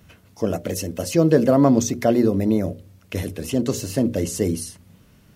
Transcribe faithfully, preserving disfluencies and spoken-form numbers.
Con la presentación del drama musical idomeneo, que es el trescientos sesenta y seis,